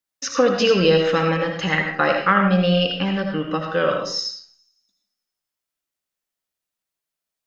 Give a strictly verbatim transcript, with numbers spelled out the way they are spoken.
Cordelia from an attack by Armini and a group of girls.